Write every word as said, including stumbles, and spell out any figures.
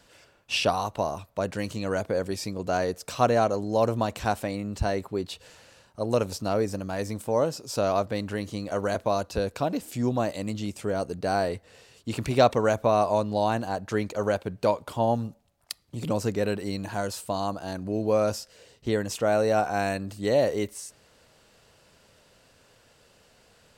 sharper by drinking Arepa every single day. It's cut out a lot of my caffeine intake, which a lot of us know isn't amazing for us. So I've been drinking Arepa to kind of fuel my energy throughout the day. You can pick up Arepa online at drink arepa dot com. You can also get it in Harris Farm and Woolworths here in Australia. And yeah, it's